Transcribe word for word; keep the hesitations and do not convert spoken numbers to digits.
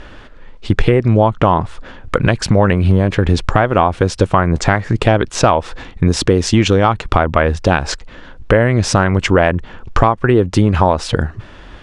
He paid and walked off, but next morning he entered his private office to find the taxicab itself in the space usually occupied by his desk, bearing a sign which read, "Property of Dean Hollister."